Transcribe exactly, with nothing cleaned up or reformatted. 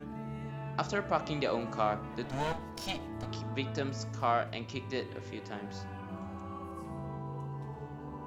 After parking their own car, the duo kicked the victim's car and kicked it a few times.